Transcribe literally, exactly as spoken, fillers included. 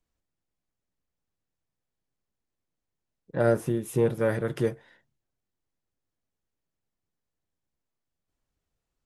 Ah, sí, cierta jerarquía.